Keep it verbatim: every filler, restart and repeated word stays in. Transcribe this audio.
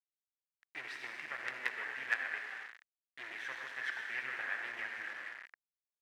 Instintivamente tendí la cabeza, y mis ojos descubrieron a la niña azul.